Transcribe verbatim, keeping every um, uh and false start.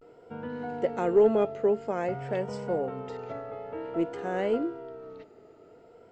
The aroma profile transformed with time.